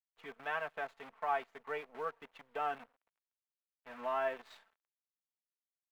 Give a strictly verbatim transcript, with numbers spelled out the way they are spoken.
that you have manifested in Christ, the great work that you've done in lives